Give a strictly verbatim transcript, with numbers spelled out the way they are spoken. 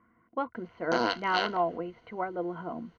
Welcome, sir, now and always, to our little home.